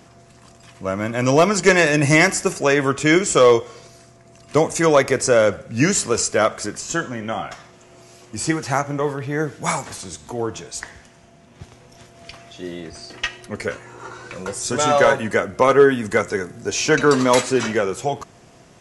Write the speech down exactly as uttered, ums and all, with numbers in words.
lemon. And the lemon's going to enhance the flavor too, so don't feel like it's a useless step, because it's certainly not. You see what's happened over here? Wow, this is gorgeous. Jeez. Okay. And the smell. So you got you got butter, you've got the the sugar melted, you got this whole